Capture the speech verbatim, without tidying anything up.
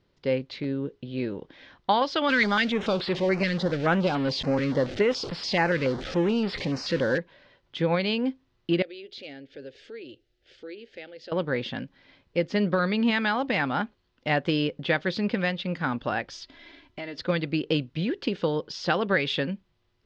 Day to you. Also want to remind you folks, before we get into the rundown this morning, that this Saturday, please consider joining E W T N for the free, free family celebration. It's in Birmingham, Alabama, at the Jefferson Convention Complex, and it's going to be a beautiful celebration